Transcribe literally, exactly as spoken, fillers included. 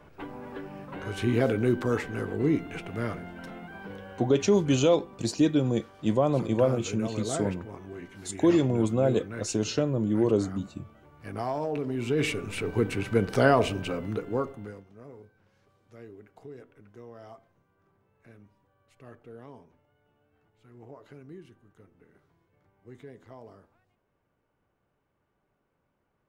Because he had a new person every week, just about it. Пугачев бежал, преследуемый Иваном Ивановичем Михельсоном. Вскоре мы узнали о совершенном его разбитии.